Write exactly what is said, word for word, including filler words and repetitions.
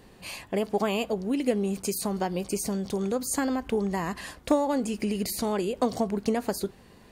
Repoin wilga mi ti somba mi ti son tum dob sanma tum da ton dik ligir sonri on ko Burkina Faso